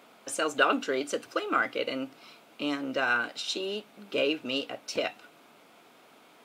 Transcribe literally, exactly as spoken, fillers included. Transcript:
sells dog treats at the flea market, and and uh, she gave me a tip.